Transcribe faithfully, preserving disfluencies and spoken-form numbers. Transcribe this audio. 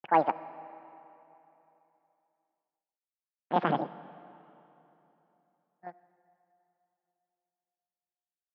كويسة. هي سهلة جدا.